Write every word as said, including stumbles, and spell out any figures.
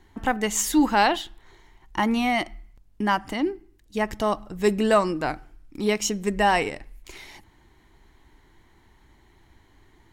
naprawdę słuchasz, a nie na tym, jak to wygląda i jak się wydaje.